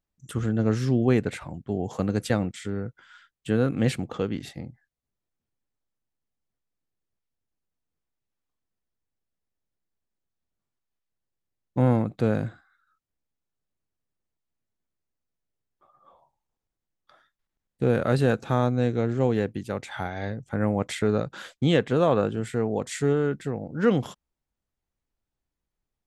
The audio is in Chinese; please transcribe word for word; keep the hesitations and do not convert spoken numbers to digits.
就是那个入味的程度和那个酱汁，觉得没什么可比性。嗯，对，对，而且它那个肉也比较柴，反正我吃的，你也知道的，就是我吃这种任何。